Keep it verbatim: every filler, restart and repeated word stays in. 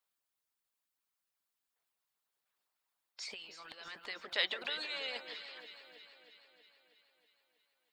Sí, completamente. Pucha, yo creo que